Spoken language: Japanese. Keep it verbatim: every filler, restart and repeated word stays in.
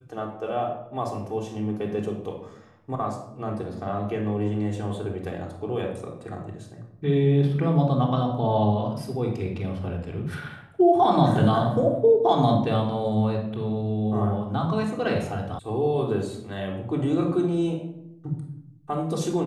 ってなったら、まあその投資に向けてちょっと、まあ、なんていうんですかね、案件のオリジネーションをするみたいなところをやってたって感じですね。えー、それはまたなかなかすごい経験をされてる。後半なんてな、後後半なんてあの、えっと、は何ヶ月ぐらいされたい。そうですね。僕、留学に半年後